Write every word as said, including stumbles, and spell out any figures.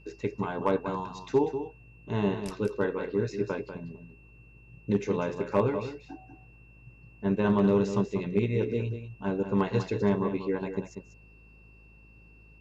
just take my white balance tool and click right about here, see if I can neutralize the colors. And then I'm going to notice something immediately. I look at my histogram over here and I can